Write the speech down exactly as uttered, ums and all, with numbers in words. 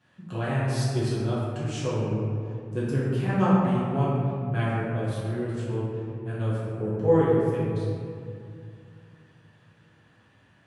Glance is enough to show that there cannot be one matter of spiritual and of corporeal things.